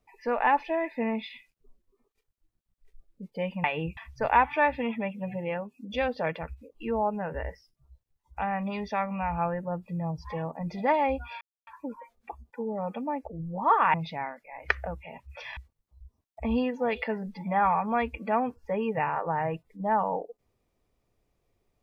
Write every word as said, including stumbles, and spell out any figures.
So after I finish taking so after I finished making the video, Joe started talking. You all know this. And he was talking about how he loved to kneel still. And today, oh, fuck the world. I'm like, why? In the shower, guys. Okay. And he's like, cause of Danelle. I'm like, don't say that. Like, no.